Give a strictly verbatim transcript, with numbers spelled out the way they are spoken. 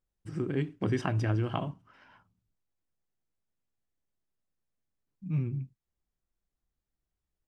就是诶，我去参加就好。嗯